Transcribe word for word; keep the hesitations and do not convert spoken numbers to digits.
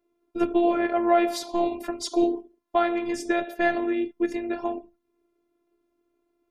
The boy arrives home from school, finding his dead family within the home.